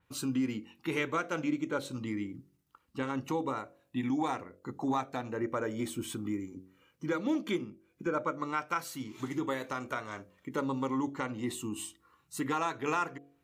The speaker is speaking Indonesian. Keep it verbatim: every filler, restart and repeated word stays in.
sendiri, kehebatan diri kita sendiri. Jangan coba di luar kekuatan daripada Yesus sendiri. Tidak mungkin kita dapat mengatasi begitu banyak tantangan. Kita memerlukan Yesus. Segala gelar